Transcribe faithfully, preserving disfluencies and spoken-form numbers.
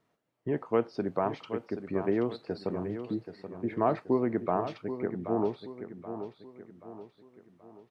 Hier kreuzte die Bahnstrecke Piräus–Thessaloniki die schmalspurige Bahnstrecke Volos.